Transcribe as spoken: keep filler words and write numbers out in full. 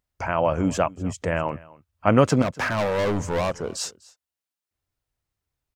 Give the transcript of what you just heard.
power, who's up, who's down. I'm not talking about power over others.